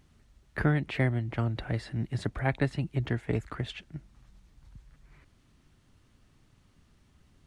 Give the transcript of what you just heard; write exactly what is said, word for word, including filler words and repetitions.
Current chairman Jon Tyson is a practicing interfaith Christian.